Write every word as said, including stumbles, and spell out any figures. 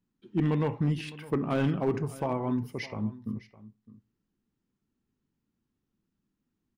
immer noch nicht von allen Autofahrern verstanden.